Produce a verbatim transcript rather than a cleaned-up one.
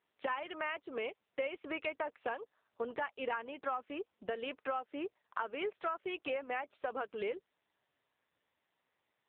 चारि मैच में तेईस विकेटक संग हुनका ईरानी ट्रॉफी, दलीप ट्रॉफी आ विल्स ट्रॉफी के मैच सभक लेल